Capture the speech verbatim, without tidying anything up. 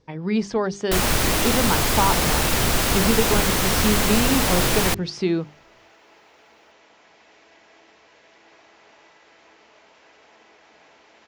my resources, even my thought life is either going to pursue me or it's going to pursue